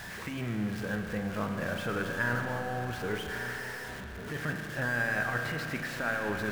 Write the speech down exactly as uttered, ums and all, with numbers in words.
themes and things on there. So there's animals, there's different uh, artistic styles